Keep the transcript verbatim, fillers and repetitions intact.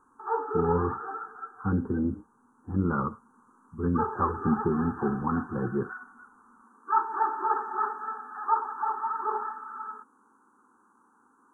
for hunting and love bring a thousand children for one pleasure.